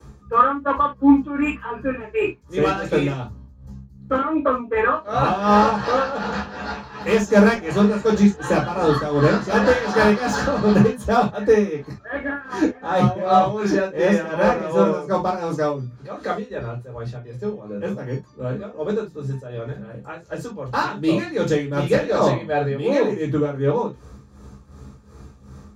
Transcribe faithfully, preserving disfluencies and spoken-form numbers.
Toronto punturik hartu nanti. Gimana sih? Toronto pero. Eskerrak, esoltazko txistea parra duzkagur, eh? Xate, eskerrik asko, deitza batek. Ai, agur, xate. Eskerrak, esoltazko parra duzkagur. Gaur kamilean hartzea guai xati, ez dugu galdetu. Ez dakit. Obeto tutu zitzaion, eh? Aizu portu. Ah, Miguel jotxegin behar diogu. Miguel jotxegin behar diogu. Miguel ditu behar diogu.